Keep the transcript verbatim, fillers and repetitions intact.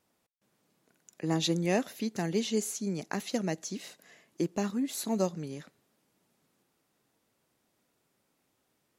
L'ingénieur fit un léger signe affirmatif et parut s'endormir.